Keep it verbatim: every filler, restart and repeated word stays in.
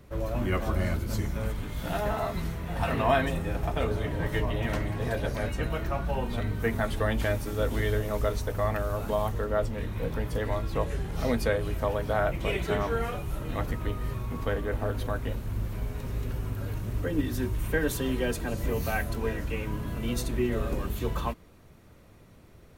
The upper hand, it seemed. Um, I don't know. I mean, I thought it was a, a good game. I mean, they had definitely some, some big-time scoring chances that we either, you know, got to stick on or, or blocked or guys made a great save on. So I wouldn't say we felt like that, but um, you know, I think we, we played a good, hard, smart game. Brandon, is it fair to say you guys kind of feel back to where your game needs to be or, or feel comfortable?